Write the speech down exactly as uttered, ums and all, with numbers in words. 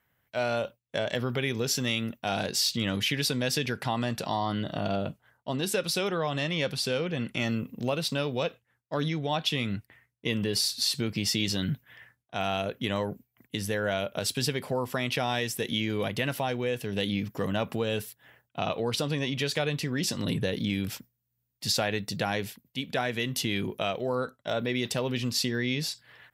uh, uh, everybody listening, uh, you know, shoot us a message or comment on uh, on this episode or on any episode, and and let us know what are you watching in this spooky season. Uh, you know, is there a, a specific horror franchise that you identify with or that you've grown up with, uh, or something that you just got into recently that you've decided to dive deep dive into, uh, or uh, maybe a television series